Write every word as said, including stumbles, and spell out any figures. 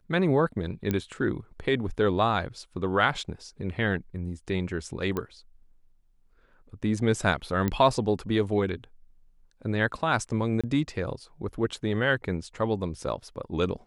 Many workmen, it is true, paid with their lives for the rashness inherent in these dangerous labors. But these mishaps are impossible to be avoided, and they are classed among the details with which the Americans trouble themselves but little.